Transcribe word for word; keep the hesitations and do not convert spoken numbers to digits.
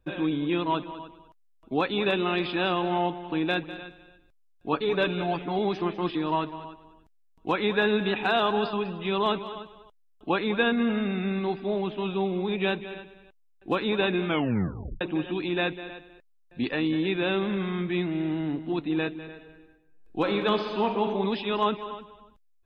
سيرت وإذا العشار عطلت وإذا الوحوش حشرت وإذا البحار سجرت وإذا النفوس زوجت وإذا الموءودة سئلت بأي ذنب قتلت وإذا الصحف نشرت